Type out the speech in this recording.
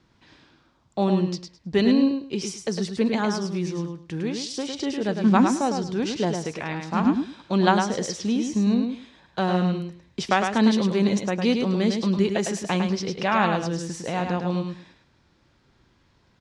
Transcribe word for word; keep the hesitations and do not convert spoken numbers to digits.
Und bin, ich, also ich bin eher so wie so durchsichtig oder wie Wasser, so durchlässig einfach und lasse es fließen. Ähm, ich weiß gar nicht, um wen es da geht, um mich, um die, es ist eigentlich egal. Also es ist eher darum,